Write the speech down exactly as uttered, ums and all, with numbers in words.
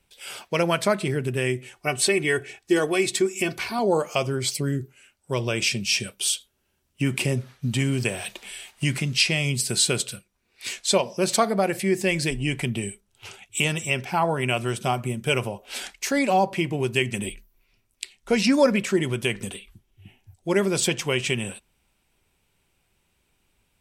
What I want to talk to you here today, what I'm saying here, there are ways to empower others through relationships. You can do that. You can change the system. So let's talk about a few things that you can do in empowering others, not being pitiful. Treat all people with dignity, because you want to be treated with dignity, whatever the situation is.